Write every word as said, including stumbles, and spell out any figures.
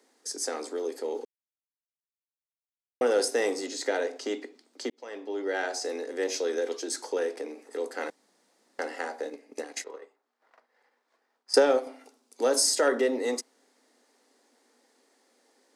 because it sounds really cool. One of those things, you just got to keep keep playing bluegrass, and eventually that'll just click, and it'll kind of kind of happen naturally. So let's start getting into